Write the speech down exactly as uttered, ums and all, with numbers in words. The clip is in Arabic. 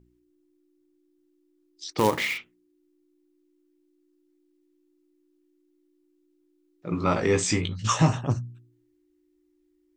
ستار. لا، ياسين.